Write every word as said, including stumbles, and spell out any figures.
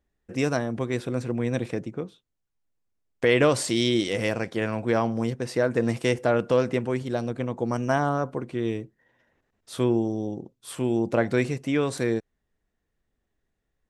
Tío, también porque suelen ser muy energéticos. Pero sí, eh, requieren un cuidado muy especial. Tenés que estar todo el tiempo vigilando que no coman nada porque su, su tracto digestivo se